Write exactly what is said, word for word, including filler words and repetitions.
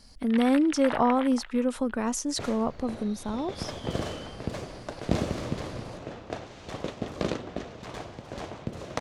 And then did all these beautiful grasses grow up of themselves?